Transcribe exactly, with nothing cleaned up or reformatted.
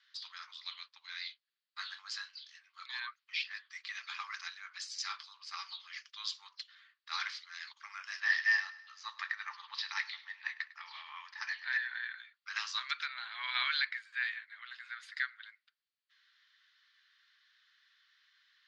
طبيعي رز الابيض طبيعي. عندك مثلا المكرونه مش قد كده بحاول اتعلمها، بس ساعات بتظبط ساعات مش بتظبط. انت عارف المكرونه لا لا لا ظابطه كده، لو ما ظبطتش هتعجن منك او او, أو تحرق منك. ايوه ايوه ايوه بلاها ظبط. عامة هقول لك ازاي يعني، هقول لك ازاي بس كمل انت.